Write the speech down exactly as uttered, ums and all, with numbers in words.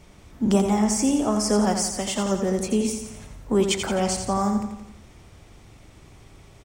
Genasi also have special abilities which correspond